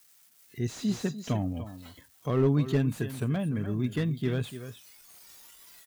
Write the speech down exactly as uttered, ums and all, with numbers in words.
et six septembre. Pas le week-end cette semaine, mais le week-end qui va suivre.